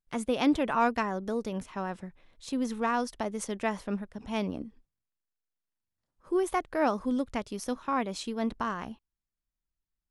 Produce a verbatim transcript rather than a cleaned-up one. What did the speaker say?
As they entered Argyle Buildings, however, she was roused by this address from her companion. "Who is that girl who looked at you so hard as she went by?"